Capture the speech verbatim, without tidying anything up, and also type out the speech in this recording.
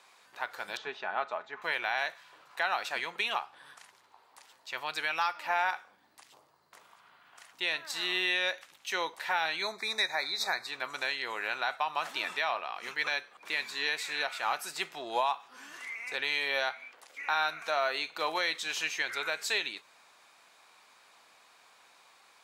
他可能是想要找机会来干扰一下佣兵啊。前锋这边拉开，电击就看佣兵那台遗产机能不能有人来帮忙点掉了。佣兵的电击是想要自己补，这里安的一个位置是选择在这里。